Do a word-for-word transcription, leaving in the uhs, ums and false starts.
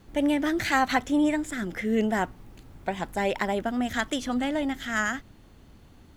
เป็นไงบ้างคะพักที่นี่ตั้งสามคืนแบบประทับใจอะไรบ้างไหมคะติชมได้เลยนะคะ